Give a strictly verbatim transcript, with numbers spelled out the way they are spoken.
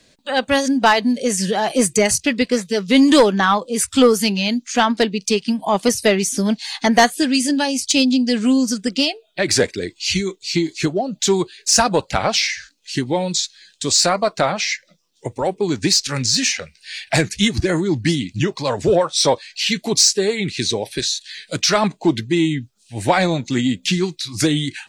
Uh, President Biden is uh, is desperate because the window now is closing in. Trump will be taking office very soon, and that's the reason why he's changing the rules of the game. Exactly. He he he wants to sabotage. He wants to sabotage properly this transition. And if there will be nuclear war, so he could stay in his office. Uh, Trump could be violently killed. They